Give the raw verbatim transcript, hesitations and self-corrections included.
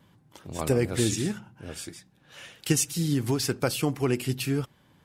Voilà, c'est avec merci. plaisir. Merci. Qu'est-ce qui vaut cette passion pour l'écriture ?